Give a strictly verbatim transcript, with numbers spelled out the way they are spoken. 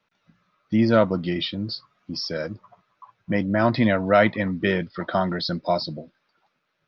These obligations, he said, made mounting a write-in bid for Congress impossible.